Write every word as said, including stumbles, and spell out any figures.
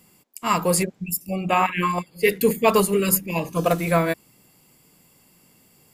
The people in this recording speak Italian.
Ah, così proprio spontaneo, si è tuffato sull'asfalto praticamente.